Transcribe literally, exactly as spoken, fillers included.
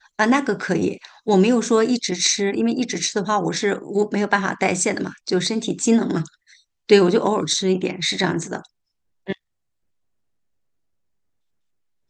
啊，那个可以，我没有说一直吃，因为一直吃的话，我是我没有办法代谢的嘛，就身体机能嘛。对，我就偶尔吃一点，是这样子的。